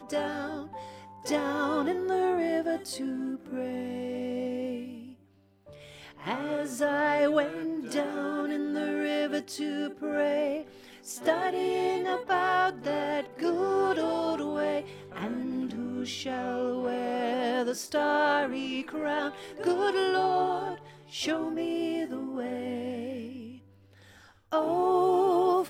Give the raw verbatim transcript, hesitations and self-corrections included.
down, down in the river to pray. As I went down in the river to pray, studying about that good old way, and who shall wear the starry crown? Good Lord, show me the way. Oh,